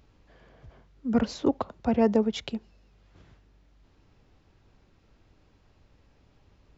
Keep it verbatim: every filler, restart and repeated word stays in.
барсук порядовочки